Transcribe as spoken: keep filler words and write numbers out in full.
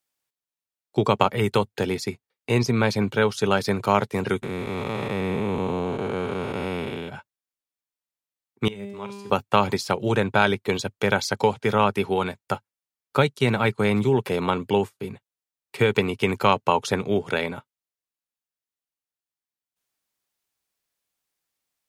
Kukapa ei tottelisi ensimmäisen preussilaisen kaartin rytmiä. Miehet marssivat tahdissa uuden päällikkönsä perässä kohti raatihuonetta, kaikkien aikojen julkeimman bluffin, Köpenikin kaappauksen uhreina.